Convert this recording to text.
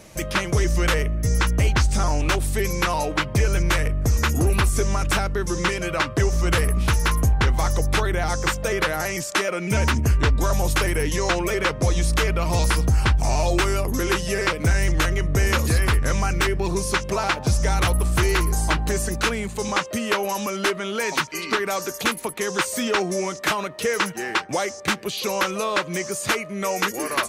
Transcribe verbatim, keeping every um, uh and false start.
They can't wait for that. H-Town, no fentanyl, we dealing that. Rumors in my top every minute, I'm built for that. If I could pray there, I could stay there, I ain't scared of nothing. Your grandma stay there, you don't lay there, boy, you scared to hustle. Oh well, really yeah, name ringing bells, yeah. And my neighborhood supply just got out the feds. I'm pissing clean for my P O, I'm a living legend. Straight out the clean, fuck every C O who encounter Kevin. Yeah. White people showing love, niggas hating on me.